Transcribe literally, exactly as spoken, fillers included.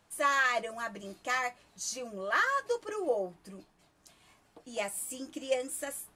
Começaram a brincar de um lado para o outro. E assim, crianças,